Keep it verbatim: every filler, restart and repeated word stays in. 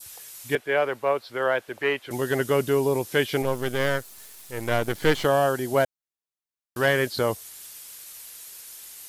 get the other boats. They're at the beach, and we're going to go do a little fishing over there. And uh, the fish are already wet, ready, so